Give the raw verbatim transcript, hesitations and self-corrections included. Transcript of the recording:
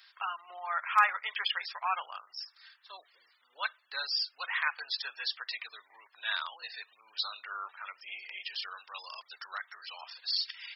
uh, more higher interest rates for auto loans. So what does what happens to this particular group now if it moves under kind of the aegis or umbrella of the director's office?